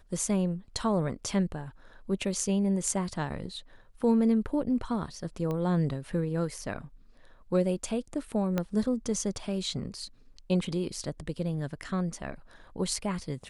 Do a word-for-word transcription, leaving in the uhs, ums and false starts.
the same tolerant temper which are seen in the satires, form an important part of the Orlando Furioso, where they take the form of little dissertations introduced at the beginning of a canto or scattered through